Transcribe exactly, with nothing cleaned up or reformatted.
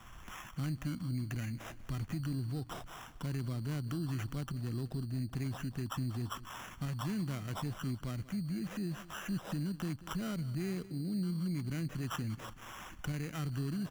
anti-imigranți. Partidul Vox, care va avea douăzeci și patru de locuri din trei sute cincizeci. Agenda acestui partid este susținută chiar de unii imigranți recenți, care ar dori